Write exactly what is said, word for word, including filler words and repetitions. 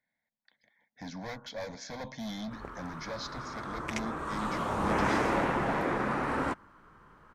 His works are the Philippine and the Gesta Philippi Angel Registry.